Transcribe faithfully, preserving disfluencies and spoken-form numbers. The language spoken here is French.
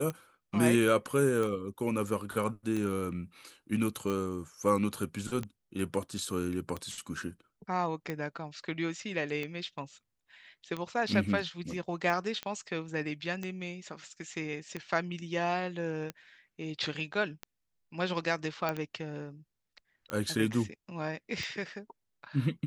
Ouais. Mais après, euh, quand on avait regardé euh, une autre, euh, enfin un autre épisode, il est parti sur, il est parti se coucher. Ah, ok, d'accord. Parce que lui aussi, il allait aimer, je pense. C'est pour ça, à chaque fois, Mhm. je vous Ouais. dis, regardez, je pense que vous allez bien aimer, ça, parce que c'est c'est familial euh, et tu rigoles. Moi, je regarde des fois avec, euh, Avec avec Seydou. ses... Ouais.